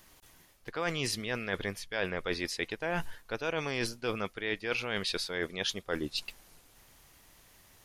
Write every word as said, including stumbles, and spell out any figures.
Такова неизменная принципиальная позиция Китая, которой мы издавна придерживаемся в своей внешней политике.